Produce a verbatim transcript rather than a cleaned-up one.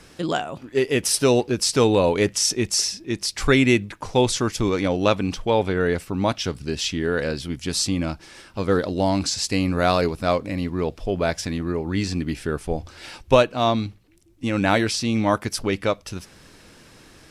low. It, it's still it's still low. It's it's it's traded closer to you know eleven, twelve area for much of this year, as we've just seen a, a very a long sustained rally without any real pullbacks, any real reason to be fearful. But um, you know now you're seeing markets wake up to the